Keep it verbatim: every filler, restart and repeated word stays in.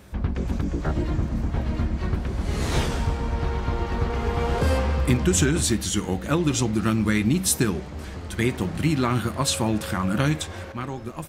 Intussen zitten ze ook elders op de runway niet stil. Twee tot drie lagen asfalt gaan eruit, maar ook de af